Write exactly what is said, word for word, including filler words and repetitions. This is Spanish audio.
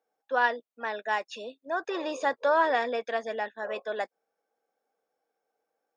actual malgache no utiliza todas las letras del alfabeto latino.